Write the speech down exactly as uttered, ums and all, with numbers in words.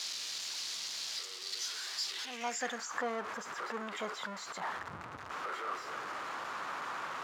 Лазаревская достопримечательности.